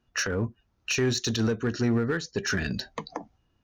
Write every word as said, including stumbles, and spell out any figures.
True, choose to deliberately reverse the trend.